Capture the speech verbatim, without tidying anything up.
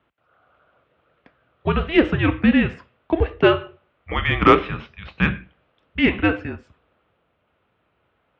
Buenos días, señor Pérez. ¿Cómo está? Muy bien, gracias. ¿Y usted? Bien, gracias.